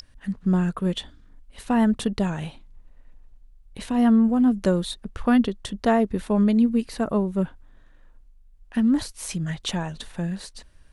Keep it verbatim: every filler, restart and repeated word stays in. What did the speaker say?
And Margaret, if I am to die, if I am one of those appointed to die before many weeks are over, I must see my child first.